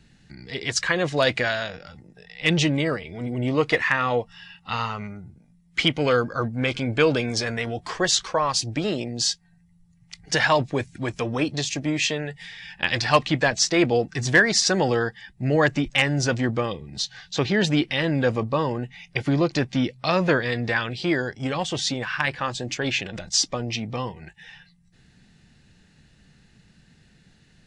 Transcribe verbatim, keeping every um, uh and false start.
it's kind of like a engineering. When you, when you look at how um, people are, are making buildings, and they will crisscross beams to help with, with the weight distribution and to help keep that stable, it's very similar, more at the ends of your bones. So here's the end of a bone. If we looked at the other end down here, you'd also see a high concentration of that spongy bone.